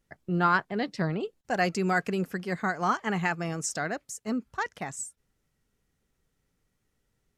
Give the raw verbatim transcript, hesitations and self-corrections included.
not an attorney, but I do marketing for Gearhart Law, and I have my own startups and podcasts.